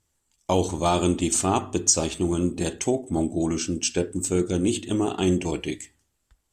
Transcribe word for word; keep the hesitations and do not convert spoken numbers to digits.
Auch waren die Farbbezeichnungen der turkmongolischen Steppenvölker nicht immer eindeutig.